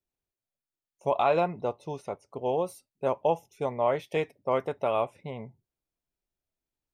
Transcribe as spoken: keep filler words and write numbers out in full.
Vor allem der Zusatz "groß", der oft für neu steht, deutet darauf hin.